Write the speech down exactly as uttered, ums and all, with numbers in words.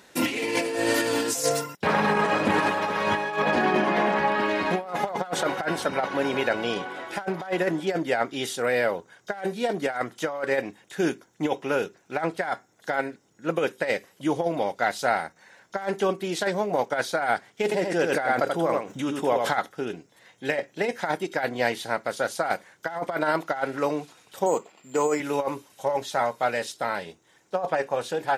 สำคัญสำหรับมื้อนี้มีดังนี้ท่านไบเดนเยี่ยมยามอิสราเอลการเยี่ยมยามจอร์แดนถูกยกเลิกหลังจากการระเบิดแตกอยู่ห้องหมอกาซาการโจมตีใส่ห้องหมอกาซาเฮ็ดให้เกิดการประท้วงอยู่ทั่วภาคพื้นและเลขาธิการใหญ่สหประชาชาติกล่าวประณามการลงโทษโดยรวมของชาวปาเลสไตน์ต่อไปขอเชิญท่าน